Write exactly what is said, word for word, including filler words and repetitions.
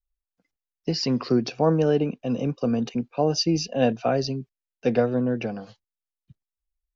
This includes formulating and implementing policies and advising the Governor-General.